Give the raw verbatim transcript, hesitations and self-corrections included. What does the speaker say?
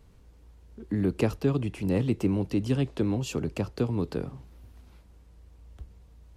Le carter du tunnel était monté directement sur le carter moteur.